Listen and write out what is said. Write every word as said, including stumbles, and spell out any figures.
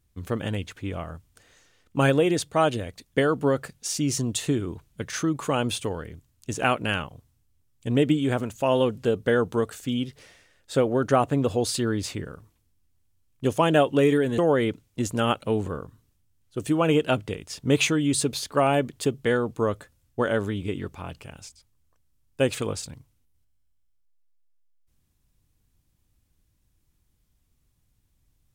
from N H P R. My latest project, Bear Brook Season two, a true crime story, is out now. And maybe you haven't followed the Bear Brook feed, so we're dropping the whole series here. You'll find out later in the story is not over. So if you want to get updates, make sure you subscribe to Bear Brook wherever you get your podcasts. Thanks for listening.